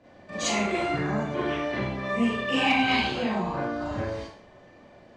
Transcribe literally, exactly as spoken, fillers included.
Check it out. The area here.